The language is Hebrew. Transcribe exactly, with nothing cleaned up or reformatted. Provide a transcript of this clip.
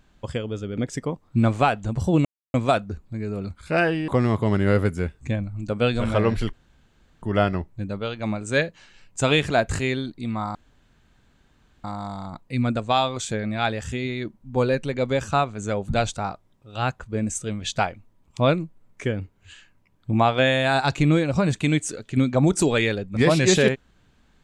הכי הרבה זה במקסיקו. נווד, הבחור נווד בגדול. חי, כל מקום אני אוהב את זה. כן, נדבר גם... החלום של כולנו. נדבר גם על זה. צריך להתחיל עם ה... עם הדבר שנראה לי הכי בולט לגביך, וזה העובדה שאתה רק בן עשרים ושתיים, נכון? כן. כלומר, הכינוי, נכון, יש כינוי, גם הוא צור הילד, נכון? יש